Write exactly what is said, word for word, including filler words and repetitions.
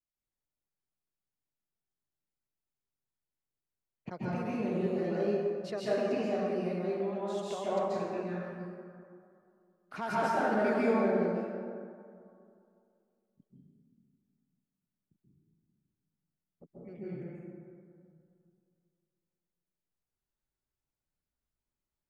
थकती भी नहीं है भाई, चलती भी जाती है भाई, नॉन स्टॉप चलती जाती है, खासकर लड़कियों में।